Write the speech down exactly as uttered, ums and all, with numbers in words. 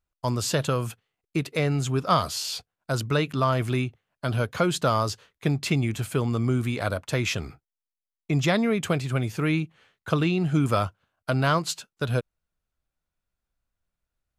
on the set of It Ends With Us, as Blake Lively and her co-stars continue to film the movie adaptation. In January twenty twenty-three, Colleen Hoover announced that her